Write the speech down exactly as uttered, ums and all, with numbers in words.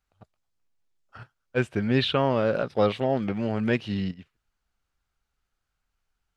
Ah, c'était méchant, ouais, ah, franchement, mais bon, le mec, il,